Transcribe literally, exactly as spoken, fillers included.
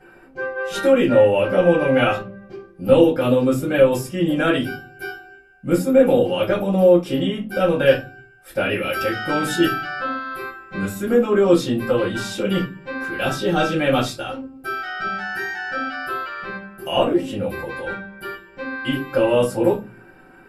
一人の若者が農家の娘を好きになり、娘も若者を気に入ったので、二人は結婚し、娘の両親と一緒に暮らし始めました。ある日のこと、一家は揃って